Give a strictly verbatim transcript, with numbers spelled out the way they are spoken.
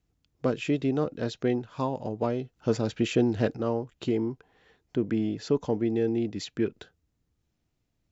but she did not explain how or why her suspicions had now came to be so conveniently dispelled